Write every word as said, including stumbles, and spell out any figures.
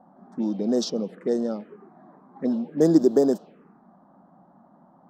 to the nation of Kenya, and mainly the benefit